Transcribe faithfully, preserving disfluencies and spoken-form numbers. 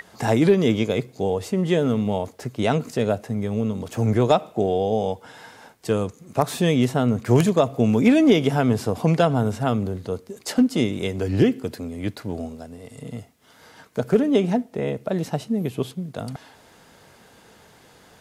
다 이런 얘기가 있고, 심지어는 뭐 특히 양극재 같은 경우는 뭐 종교 같고, 저 박순영 이사는 교주 같고 뭐 이런 얘기하면서 험담하는 사람들도 천지에 널려 있거든요, 유튜브 공간에. 그러니까 그런 얘기할 때 빨리 사시는 게 좋습니다.